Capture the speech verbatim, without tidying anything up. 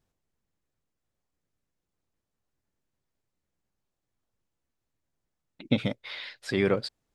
Sí, bro.